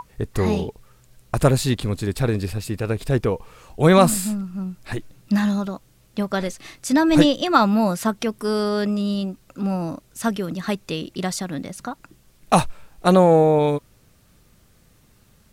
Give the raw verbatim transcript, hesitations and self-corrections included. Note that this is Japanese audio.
えっと、はい、新しい気持ちでチャレンジさせていただきたいと思います、うんうんうん、はい、なるほど、了解です。ちなみに今もう作曲にもう作業に入っていらっしゃるんですか？あ、あのー